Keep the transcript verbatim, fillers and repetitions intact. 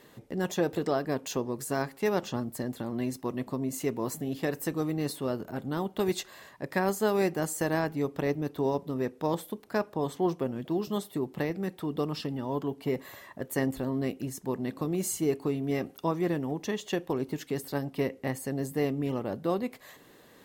Inače, predlagač ovog zahtjeva, član Centralne izborne komisije Bosne i Hercegovine Suad Arnautović, kazao je da se radi o predmetu obnove postupka po službenoj dužnosti u predmetu donošenja odluke Centralne izborne komisije kojim je ovjereno učešće političke stranke S N S D Milorad Dodik